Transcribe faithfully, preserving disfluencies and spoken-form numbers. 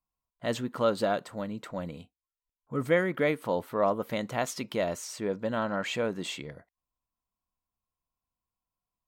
As we close out twenty twenty, we're very grateful for all the fantastic guests who have been on our show this year.